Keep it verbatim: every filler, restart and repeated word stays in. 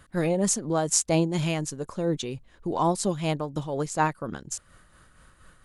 Her innocent blood stained the hands of the clergy, who also handled the holy sacraments.